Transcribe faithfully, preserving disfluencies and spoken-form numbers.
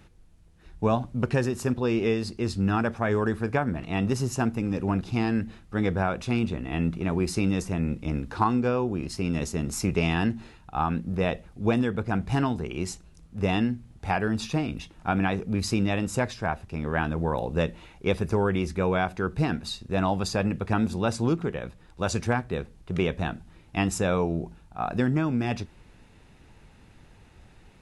Well, because it simply is is not a priority for the government, and this is something that one can bring about change in. And you know, we've seen this in in Congo, we've seen this in Sudan. Um, that when there become penalties, then patterns change. I mean, I, we've seen that in sex trafficking around the world. That if authorities go after pimps, then all of a sudden it becomes less lucrative, less attractive to be a pimp. And so uh, there are no magic.